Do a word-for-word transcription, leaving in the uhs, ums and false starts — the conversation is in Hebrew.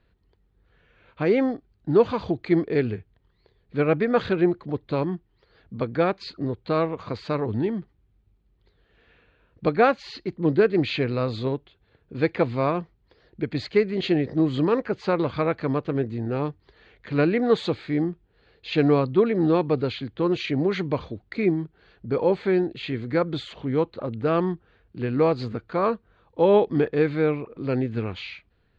האם נוכח חוקים אלה ורבים אחרים כמותם, בג"ץ נותר חסר אונים? בג"ץ התמודד עם שאלה זאת וקבע בפסקי דין שניתנו זמן קצר לאחר הקמת המדינה כללים נוספים שנועדו למנוע בד השלטון שימוש בחוקים באופן שיפגע בזכויות אדם ללא הצדקה או מעבר לנדרש.